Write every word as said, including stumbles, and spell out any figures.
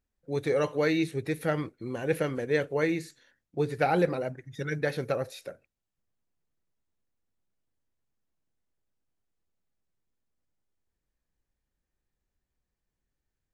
وتقرا كويس وتفهم معرفه ماليه كويس، وتتعلم على الابلكيشنات دي عشان تعرف تشتغل.